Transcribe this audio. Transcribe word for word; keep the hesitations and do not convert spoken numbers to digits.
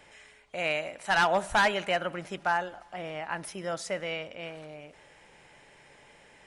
Eh, Zaragoza y el Teatro Principal eh, han sido sede eh,